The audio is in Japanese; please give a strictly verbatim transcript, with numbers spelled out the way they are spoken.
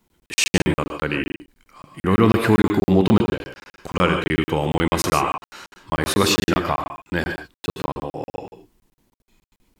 支援だったり、いろいろな協力を求めて来られているとは思いますが、まあ、忙しい中、ね、ちょっとあの、